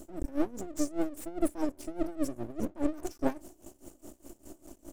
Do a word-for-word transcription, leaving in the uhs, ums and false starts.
four hours, which is around four to five kilograms of weight on a truck.